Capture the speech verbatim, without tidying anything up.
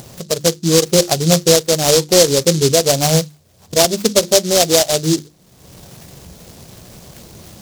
परिषद की ओर से अधीनस्थ सेवा चयन आयोग को अभियाचन भेजा जाना है। राजस्व परिषद में